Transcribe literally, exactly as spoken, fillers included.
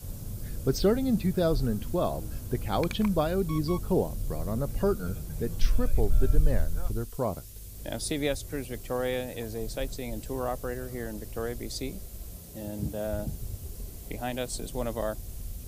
But starting in two thousand twelve, the Cowichan Biodiesel Co-op brought on a partner that tripled the demand for their product. Now, C V S Cruise Victoria is a sightseeing and tour operator here in Victoria, B C, and uh, behind us is one of our